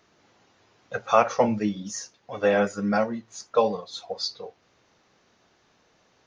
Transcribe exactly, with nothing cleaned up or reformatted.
Apart from these, there is a Married Scholars Hostel.